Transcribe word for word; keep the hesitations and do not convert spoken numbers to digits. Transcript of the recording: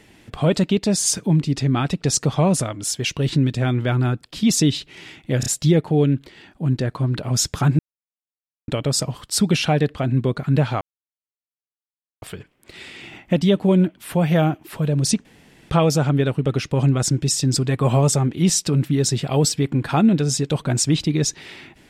Heute geht es um die Thematik des Gehorsams. Wir sprechen mit Herrn Werner Kiesig. Er ist Diakon und er kommt aus Brandenburg. Dort ist auch zugeschaltet Brandenburg an der Havel. Herr Diakon, vorher vor der Musikpause haben wir darüber gesprochen, was ein bisschen so der Gehorsam ist und wie er sich auswirken kann und dass es ja doch ganz wichtig ist,